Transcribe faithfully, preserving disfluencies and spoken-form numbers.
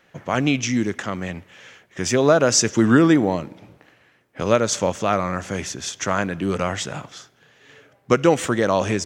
I need you to come in, because he'll let us, if we really want, he'll let us fall flat on our faces trying to do it ourselves. But don't forget all his